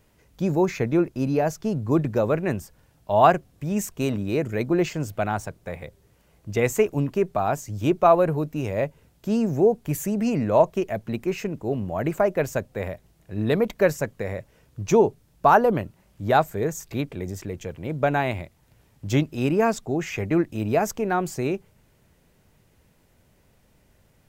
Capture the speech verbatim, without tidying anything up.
कि वो scheduled areas की गुड गवर्नेंस और पीस के लिए रेगुलेशंस बना सकते हैं। जैसे उनके पास ये पावर होती है कि वो किसी भी लॉ के एप्लीकेशन को मॉडिफाई कर सकते हैं, लिमिट कर सकते हैं, जो पार्लियामेंट या फिर स्टेट लेजिस्लेचर ने बनाए हैं। जिन एरियाज को शेड्यूल्ड एरियाज के नाम से